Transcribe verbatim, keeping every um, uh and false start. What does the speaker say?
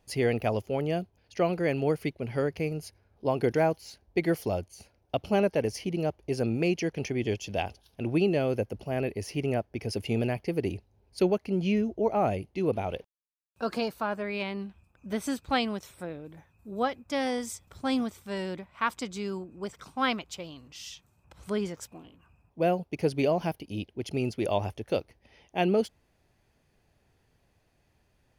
Here in California, stronger and more frequent hurricanes, longer droughts, bigger floods. A planet that is heating up is a major contributor to that, and we know that the planet is heating up because of human activity. So what can you or I do about it? Okay, Father Ian, this is Playing with Food. What does playing with food have to do with climate change? Please explain. Well, because we all have to eat, which means we all have to cook. And most